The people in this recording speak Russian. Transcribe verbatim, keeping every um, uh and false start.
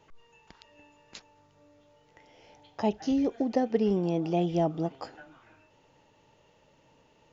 какие удобрения для яблок